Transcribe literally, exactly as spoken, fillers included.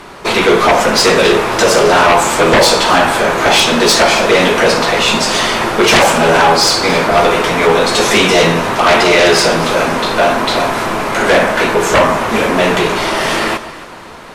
Particular conference in that it does allow for lots of time for question and discussion at the end of presentations, which often allows, you know, other people in the audience to feed in ideas and, and, and uh, prevent people from, you know, maybe